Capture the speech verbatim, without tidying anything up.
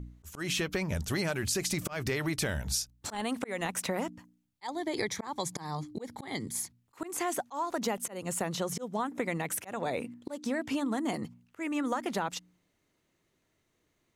Free shipping and three sixty-five day returns. Planning for your next trip? Elevate your travel style with Quince. Quince has all the jet-setting essentials you'll want for your next getaway, like European linen, premium luggage options.